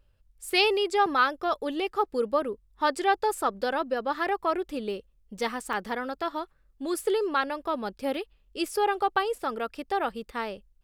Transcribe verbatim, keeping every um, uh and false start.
ସେ ନିଜ ମା'ଙ୍କ ଉଲ୍ଲେଖ ପୂର୍ବରୁ 'ହଜ୍ରତ' ଶବ୍ଦର ବ୍ୟବହାର କରୁଥିଲେ, ଯାହା ସାଧାରଣତଃ ମୁସଲିମ୍‌ମାନଙ୍କ ମଧ୍ୟରେ ଈଶ୍ୱରଙ୍କ ପାଇଁ ସଂରକ୍ଷିତ ରହିଥାଏ ।